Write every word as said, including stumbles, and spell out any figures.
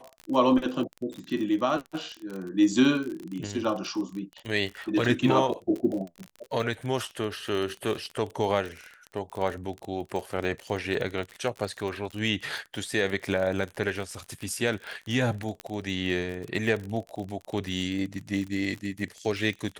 ou alors mettre un peu sur pied d'élevage, euh, les œufs, les, mmh. ce genre de choses, oui. Oui, honnêtement, honnêtement je, te, je, je, te, je t'encourage. Je t'encourage beaucoup pour faire des projets agriculture parce qu'aujourd'hui, tu sais, avec la, l'intelligence artificielle, il y a beaucoup des, euh, il y a beaucoup, beaucoup des, des, des, des, des projets que tu